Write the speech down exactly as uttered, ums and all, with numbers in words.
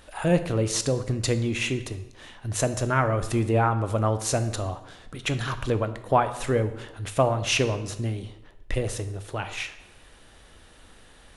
Hercules still continued shooting, and sent an arrow through the arm of an old centaur, which unhappily went quite through and fell on Chiron's knee, piercing the flesh.